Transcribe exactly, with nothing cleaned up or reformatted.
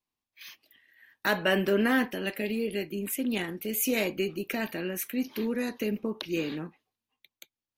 Abbandonata la carriera di insegnante, si è dedicata alla scrittura a tempo pieno.